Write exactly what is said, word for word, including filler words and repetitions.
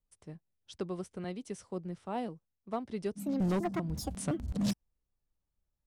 Чтобы восстановить исходный файл, вам придется немного помучиться.